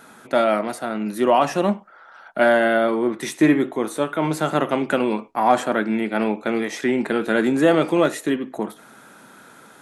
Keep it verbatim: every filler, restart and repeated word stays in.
انت مثلا زيرو عشرة، آه وبتشتري بالكورس. كان مثلا آخر رقمين كانوا عشرة جنيه، كانوا كانوا عشرين، كانوا تلاتين، زي ما يكونوا هتشتري بالكورس.